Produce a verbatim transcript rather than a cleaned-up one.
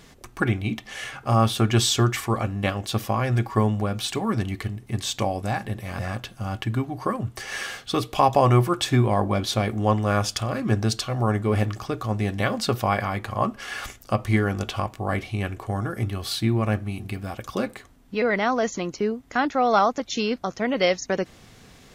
Pretty neat. Uh, so just search for Announcify in the Chrome Web Store, and then you can install that and add that uh, to Google Chrome. So let's pop on over to our website one last time, and this time we're going to go ahead and click on the Announcify icon up here in the top right hand corner, and you'll see what I mean. Give that a click. You are now listening to Control Alt Achieve Alternatives for the